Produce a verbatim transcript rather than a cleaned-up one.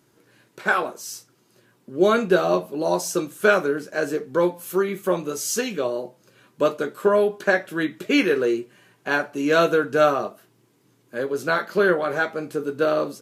palace. One dove lost some feathers as it broke free from the seagull, but the crow pecked repeatedly at the other dove. It was not clear what happened to the doves